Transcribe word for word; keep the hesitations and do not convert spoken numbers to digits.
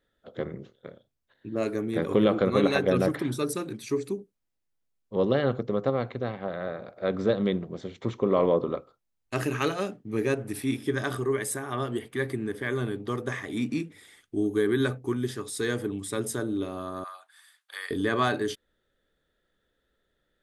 كان لا جميل كان قوي. كل كان كل وكمان، لا انت حاجة لو شفت ناجحة. المسلسل، انت شفته؟ والله أنا كنت بتابع كده آه، أجزاء منه، بس ما شفتوش كله على بعضه، لأ. اخر حلقه بجد في كده، اخر ربع ساعه بقى بيحكي لك ان فعلا الدار ده حقيقي، وجايبين لك كل شخصيه في المسلسل، آه، اللي هي بقى